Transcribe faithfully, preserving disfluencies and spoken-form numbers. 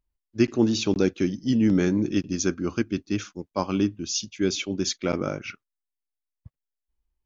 Des conditions d'accueil inhumaines et des abus répétés font parler de situation d'esclavage.